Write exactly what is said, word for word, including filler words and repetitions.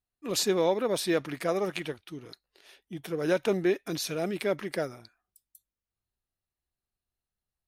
La seva obra va ser aplicada a l'arquitectura i treballà també en ceràmica aplicada.